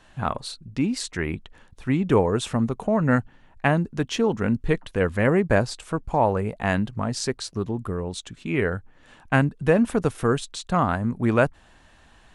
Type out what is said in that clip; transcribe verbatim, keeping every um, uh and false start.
house, D Street, three doors from the corner, and the children picked their very best for Polly and my six little girls to hear, and then for the first time we let